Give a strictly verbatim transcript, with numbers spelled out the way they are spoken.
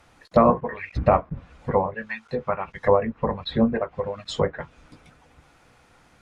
arrestado por la Gestapo, probablemente para recabar información de la corona sueca.